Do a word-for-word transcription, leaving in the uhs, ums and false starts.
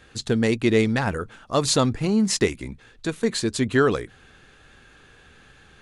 to make it a matter of some painstaking to fix it securely.